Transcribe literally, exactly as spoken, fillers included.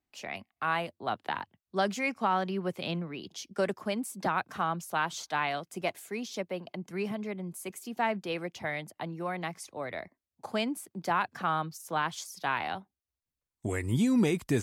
I love that. Luxury quality within reach. Go to quince.com slash style to get free shipping and three sixty-five day returns on your next order. Quince.com slash style. When you make decisions